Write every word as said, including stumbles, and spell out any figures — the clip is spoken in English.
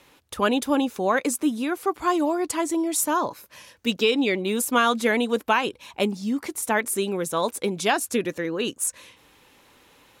twenty twenty-four is the year for prioritizing yourself. Begin your new smile journey with Byte, and you could start seeing results in just two to three weeks.